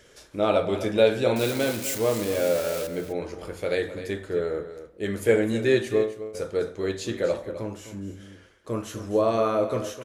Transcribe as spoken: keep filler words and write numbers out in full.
Non, la beauté de la vie en elle-même, tu vois, mais, euh, mais bon, je préférais écouter que... et me faire une idée, tu vois. Ça peut être poétique, alors que quand tu, quand tu vois, quand tu